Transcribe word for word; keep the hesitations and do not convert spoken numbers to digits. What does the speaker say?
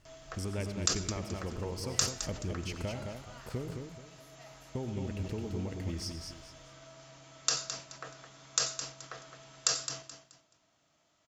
Задать мне пятнадцать вопросов от новичка к школьному маркетологу Марквиз.